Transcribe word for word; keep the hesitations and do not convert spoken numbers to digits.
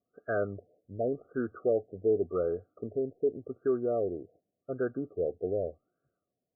and ninth through twelfth vertebrae contain certain peculiarities, and are detailed below.